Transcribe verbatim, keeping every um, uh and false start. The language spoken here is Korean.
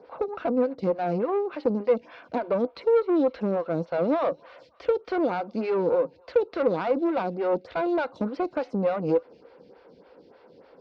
콩 하면 되나요? 하셨는데 아, 너튜브로 들어가서요. 트로트 라디오, 트로트 라이브 라디오 트랄라 검색하시면 예